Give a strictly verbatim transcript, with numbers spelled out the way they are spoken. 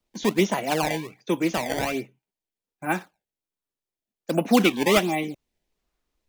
สุดวิสัยอะไรสุดวิสัยอะไรฮะจะมาพูดอย่างนี้ได้ยังไง